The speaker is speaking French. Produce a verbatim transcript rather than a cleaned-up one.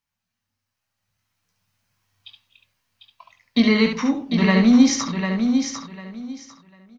Il est l'époux de la ministre de la ministre de la ministre de la ministre